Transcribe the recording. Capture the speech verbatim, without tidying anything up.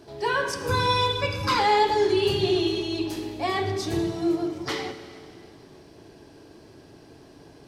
God's great big family and the truth.